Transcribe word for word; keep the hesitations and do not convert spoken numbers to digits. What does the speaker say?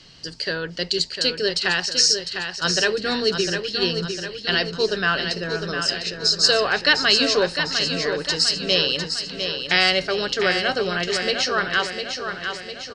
of code that do particular tasks um, that I would normally be repeating, and I pull them out into their own little sections. So I've got my usual function here, which is main, and if I want to write another one, I just make sure I'm out.